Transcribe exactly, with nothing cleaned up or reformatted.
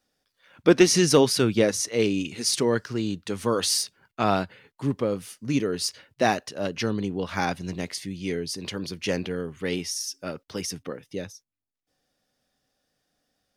But this is also, yes, a historically diverse uh, group of leaders that uh, Germany will have in the next few years in terms of gender, race, uh, place of birth. Yes.